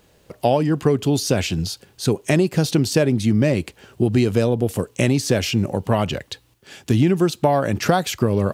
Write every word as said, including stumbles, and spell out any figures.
all your Pro Tools sessions, so any custom settings you make will be available for any session or project. The Universe Bar and Track Scroller